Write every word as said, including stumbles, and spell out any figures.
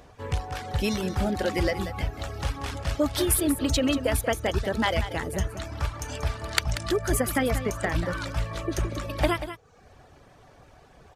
Chi l'incontro della vita o chi semplicemente aspetta di tornare a casa. Tu cosa stai aspettando? Ra-